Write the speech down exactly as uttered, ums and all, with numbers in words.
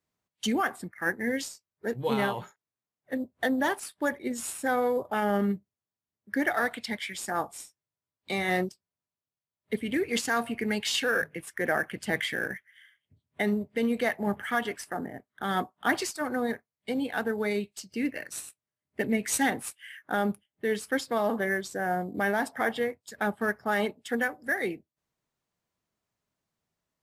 do you want some partners? Wow. You know, and, and that's what is so, um, good architecture sells. And if you do it yourself, you can make sure it's good architecture. And then you get more projects from it. Um, I just don't know any other way to do this that makes sense. Um, there's, first of all, there's uh, my last project uh, for a client turned out very